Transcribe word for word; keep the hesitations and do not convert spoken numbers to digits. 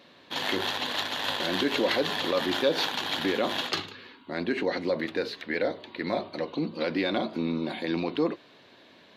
شوف ما عندوش واحد لافيتاس كبيره، ما عندوش واحد لافيتاس كبيره كيما راكم. غادي انا نحي الموتور